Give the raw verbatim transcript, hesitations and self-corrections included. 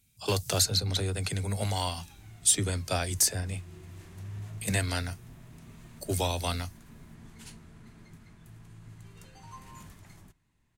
aloittaa sen semmoisen jotenkin niin kuin omaa syvempää itseäni enemmän kuvaavan